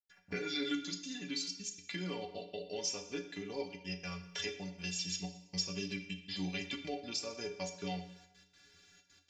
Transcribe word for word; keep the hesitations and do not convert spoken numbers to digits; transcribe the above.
Ben, Le le souci, le souci, c'est que on, on- on savait que l'or il est un très bon investissement. On savait depuis toujours et tout le monde le savait parce qu'on